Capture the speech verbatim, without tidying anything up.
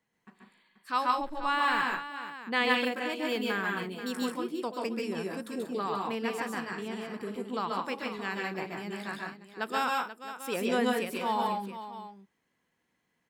เขาพบว่าในประเทศเมียนมาเนี่ยมีคนที่ตกเป็นเหยื่อคือถูกหลอกในลักษณะนี้หมายถึงถูกหลอกเข้าไปทำงานอะไรแบบนี้นะคะแล้วก็เสียเงินเสียทอง